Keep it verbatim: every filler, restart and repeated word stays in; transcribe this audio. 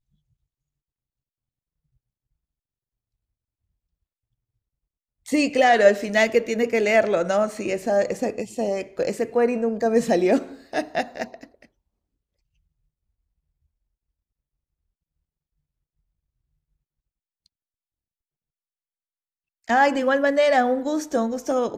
Sí, claro, al final que tiene que leerlo, ¿no? Sí, esa, esa, ese, ese query nunca me salió. Ay, de igual manera, un gusto, un gusto